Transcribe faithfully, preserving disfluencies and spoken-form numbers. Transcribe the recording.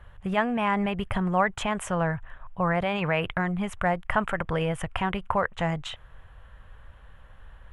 the young man may become Lord Chancellor, or at any rate earn his bread comfortably as a county court judge.